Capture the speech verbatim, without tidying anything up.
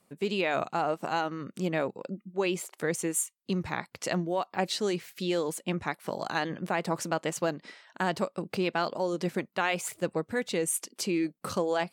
video of, um, you know, waste versus impact and what actually feels impactful. And Vi talks about this when uh, talking about all the different dice that were purchased to collect